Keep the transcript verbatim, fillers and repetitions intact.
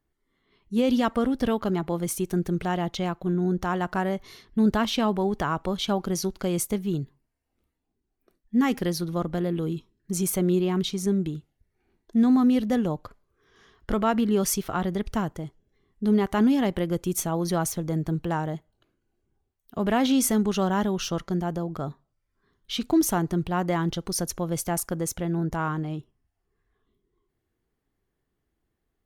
Ieri i-a părut rău că mi-a povestit întâmplarea aceea cu nunta, la care nuntașii au băut apă și au crezut că este vin. N-ai crezut vorbele lui, zise Miriam și zâmbi. Nu mă mir deloc. Probabil Iosif are dreptate. Dumneata nu erai pregătit să auzi o astfel de întâmplare. Obrajii se îmbujorară ușor când adăugă. Și cum s-a întâmplat de a început să-ți povestească despre nunta Anei?